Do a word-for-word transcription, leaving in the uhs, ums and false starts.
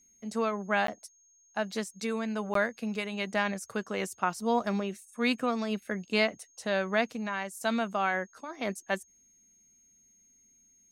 into a rut of just doing the work and getting it done as quickly as possible. And we frequently forget to recognize some of our clients as